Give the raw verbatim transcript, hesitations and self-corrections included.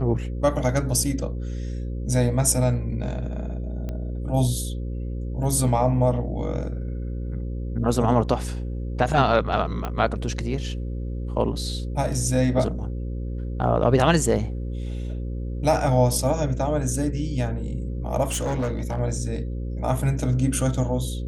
قول. باكل حاجات بسيطة، زي مثلا آه، رز رز معمر و... رز و... معمر تحفة. انت عارف انا ما ما- ما اكلتوش كتير خالص. آه ازاي رز بقى؟ المعمر اه هو بيتعمل ازاي؟ لا هو الصراحة بيتعمل ازاي دي يعني معرفش اقول لك بيتعمل ازاي. انا عارف ان انت بتجيب شوية الرز